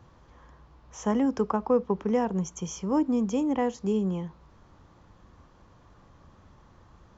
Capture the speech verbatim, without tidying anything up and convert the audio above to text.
салют у какой популярности сегодня день рождения